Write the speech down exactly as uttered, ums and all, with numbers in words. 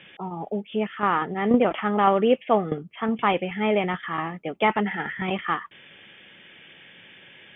อ๋อโอเคค่ะงั้นเดี๋ยวทางเรารีบส่งช่างไฟไปให้เลยนะคะเดี๋ยวแก้ปัญหาให้ค่ะ